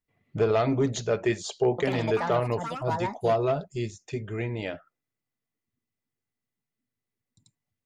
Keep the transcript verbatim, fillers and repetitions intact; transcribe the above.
The language that is spoken in the town of Addikwala is Tigrinya.